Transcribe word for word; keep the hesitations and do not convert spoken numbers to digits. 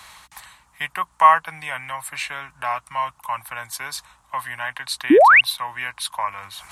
He took part in the unofficial Dartmouth conferences of United States and Soviet scholars.